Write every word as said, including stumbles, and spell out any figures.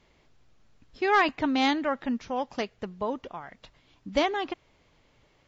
Here I command or control click the boat art. Then I can